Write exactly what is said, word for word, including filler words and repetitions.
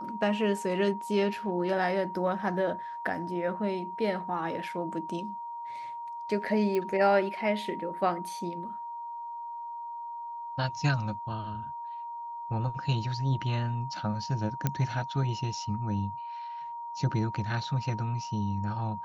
但是随着接触越来越多，他的感觉会变化也说不定，就可以不要一开始就放弃嘛。那这样的话，我们可以就是一边尝试着跟对他做一些行为，就比如给他送些东西，然后